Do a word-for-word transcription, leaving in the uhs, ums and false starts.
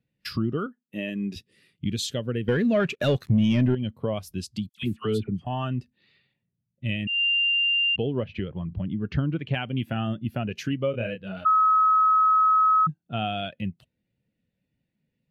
intruder, and you discovered a very large elk meandering across this deeply frozen pond, and bull rushed you at one point. You returned to the cabin. You found you found a tree bow that uh, uh, and